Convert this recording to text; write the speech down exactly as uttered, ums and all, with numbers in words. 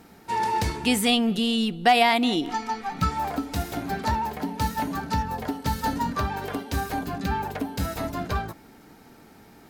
گزنگی بیانی